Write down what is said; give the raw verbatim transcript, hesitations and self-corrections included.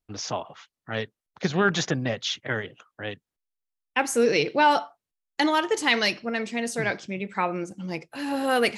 to solve, right? Because we're just a niche area, right? Absolutely. Well, and a lot of the time, like when I'm trying to sort out community problems, I'm like, oh, like